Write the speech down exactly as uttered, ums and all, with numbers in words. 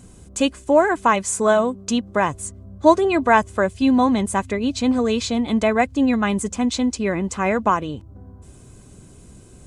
Take four or five slow, deep breaths, holding your breath for a few moments after each inhalation and directing your mind's attention to your entire body.